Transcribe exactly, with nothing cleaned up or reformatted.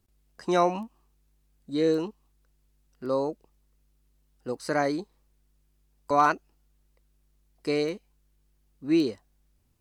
nhom dương lục lục sấy quát kế vía